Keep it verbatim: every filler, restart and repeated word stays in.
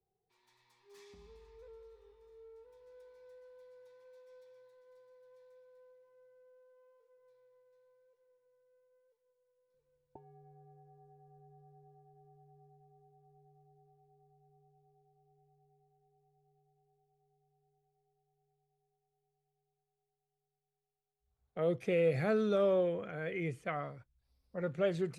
Okay, hello, uh, Etha. What a pleasure to